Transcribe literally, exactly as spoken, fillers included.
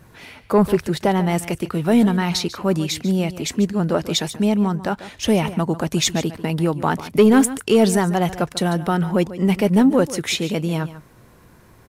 Konfliktust elemezgetik, hogy vajon a másik hogy is, miért és mit gondolt, és azt miért mondta, saját magukat ismerik meg jobban. De én azt érzem veled kapcsolatban, hogy neked nem volt szükséged ilyen